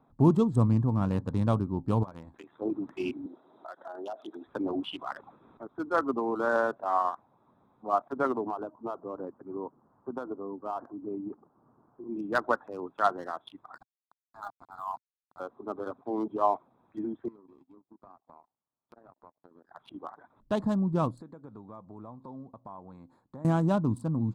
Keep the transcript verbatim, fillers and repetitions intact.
ဗိုလ်ချုပ်ဇော်မင်းထွန်းကလည်းသတင်းတောက်တွေကိုပြောပါတယ်။ဆုံးသူတွေဒါရရှိသူ၁၂ဦးရှိပါတယ်။စစ်တပ်ကတော်လည်းဒါဟိုစစ်တပ်ကတော်မှလည်းခုနပြောတဲ့ကျွန်တော်တို့စစ်တပ်ကတော်ကလူတွေရက်ွက်ထဲကိုကြားခဲ့တာရှိပါတယ်။ခုနပြောတဲ့ဖုန်းကြောင်းပြည်သူ့စစ်ရုံးရုပ်ကုတာတော့ဆက်ရောက်တော့ဆက်ရရှိပါတယ်။တိုက်ခိုက်မှုကြောင့်စစ်တပ်ကတော်ကဗိုလ်လောင်း၃ဦးအပါအဝင်ဒဏ်ရာရသူ၁၂ဦး